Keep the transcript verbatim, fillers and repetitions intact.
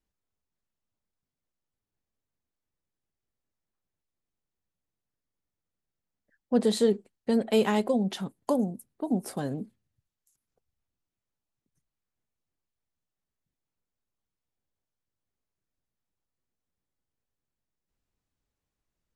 或者是跟 A I 共存、共共存。